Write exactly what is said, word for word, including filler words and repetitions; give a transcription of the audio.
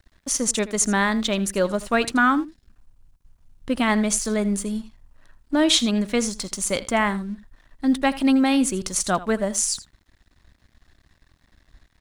The sister of this man, James Gilverthwaite, ma'am," began Mister Lindsay, motioning the visitor to sit down, and beckoning Maisie to stop with us.